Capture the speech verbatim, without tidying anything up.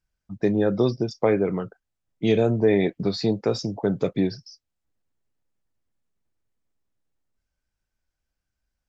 Tenía dos de Spider-Man y eran de doscientas cincuenta piezas.